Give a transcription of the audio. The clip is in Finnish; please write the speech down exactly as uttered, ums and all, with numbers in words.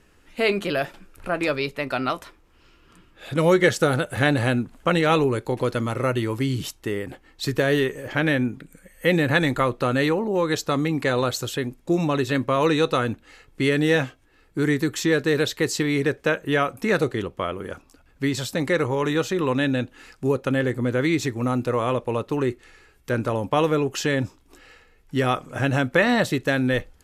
henkilö radioviihteen kannalta? No oikeastaan hän, hän pani alulle koko tämän radioviihteen. Sitä ei, hänen, ennen hänen kauttaan ei ollut oikeastaan minkäänlaista sen kummallisempaa. Oli jotain pieniä yrityksiä tehdä sketsiviihdettä ja tietokilpailuja. Viisasten kerho oli jo silloin ennen vuotta tuhatyhdeksänsataaneljäkymmentäviisi, kun Antero Alpola tuli tämän talon palvelukseen. Ja hänhän pääsi tänne